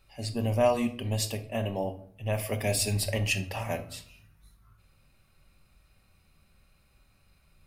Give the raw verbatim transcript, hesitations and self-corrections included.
has been a valued domestic animal in Africa since ancient times.